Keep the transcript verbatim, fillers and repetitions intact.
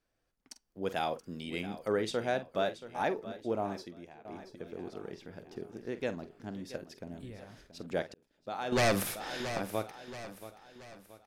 without needing without Eraserhead, but Eraserhead, I but would honestly be happy if it was Eraserhead too. Again, like kind of you said, it's kind of yeah. subjective. But I love, I love, I fuck, I love, I love.